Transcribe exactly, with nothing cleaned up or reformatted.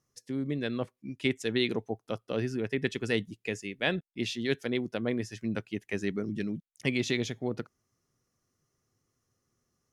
minden nap kétszer végigropogtatta az izületét, de csak az egyik kezében, és így ötven év után megnézte, és mind a két kezében ugyanúgy egészségesek voltak.